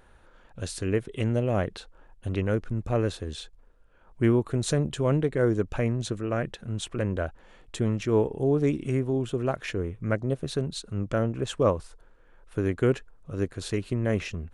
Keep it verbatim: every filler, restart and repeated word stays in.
as to live in the light and in open palaces. We will consent to undergo the pains of light and splendour, to endure all the evils of luxury, magnificence, and boundless wealth, for the good of the Kosekin nation.